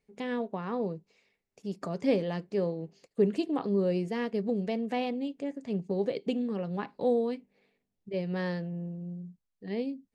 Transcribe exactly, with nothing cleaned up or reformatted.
cao quá rồi. Thì có thể là, kiểu, khuyến khích mọi người ra cái vùng ven ven ấy, các cái thành phố vệ tinh hoặc là ngoại ô ấy, để mà đấy.